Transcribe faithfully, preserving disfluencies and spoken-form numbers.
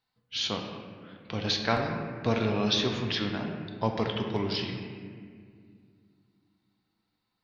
Són: per escala, per relació funcional o per topologia.